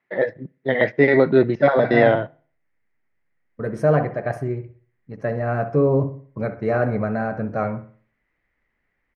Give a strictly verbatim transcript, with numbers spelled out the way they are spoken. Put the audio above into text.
Yang S D udah bisa berarti ya. Heeh. Udah bisa lah kita kasih, ditanya tuh pengertian gimana tentang